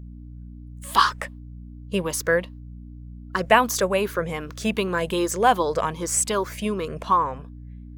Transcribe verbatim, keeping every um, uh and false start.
"Fuck," he whispered. I bounced away from him, keeping my gaze leveled on his still fuming palm.